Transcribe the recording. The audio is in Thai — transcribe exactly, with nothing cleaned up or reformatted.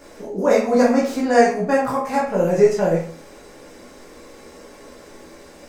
กูเองกูยังไม่คิดเลยกูแม่งแค่เผลอเฉย